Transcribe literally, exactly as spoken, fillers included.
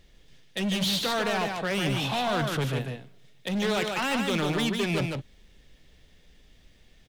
And you start out praying hard for them. And you're like, I'm going to read them the